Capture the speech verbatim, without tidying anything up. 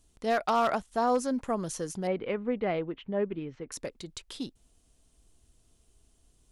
There are a thousand promises made every day which nobody is expected to keep.